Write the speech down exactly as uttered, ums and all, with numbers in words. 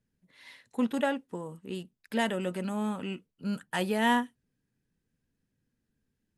Cultural, po. Y claro, lo que no, l- n- allá